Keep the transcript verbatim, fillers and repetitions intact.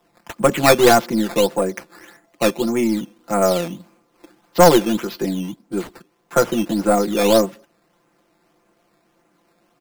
But you might be asking yourself, like, like when we, uh, it's always interesting just pressing things out. I love